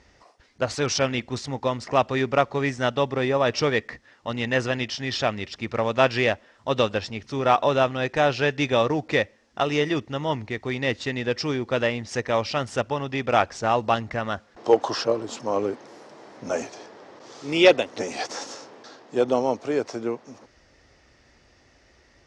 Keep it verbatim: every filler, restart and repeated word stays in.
Da se u Šavniku s mukom sklapaju brakovi zna dobro i ovaj čovjek. On je nezvanični šavnički provodadžija. Od ovdašnjih cura odavno je, kaže, digao ruke, ali je ljut na momke koji neće ni da čuju kada im se kao šansa ponudi brak sa Albankama. Pokušali smo, ali ne ide. Nijedan? Nijedan. Jednom mom prijatelju